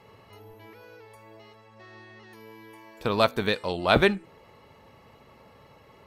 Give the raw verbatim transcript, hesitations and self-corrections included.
To the left of it, eleven.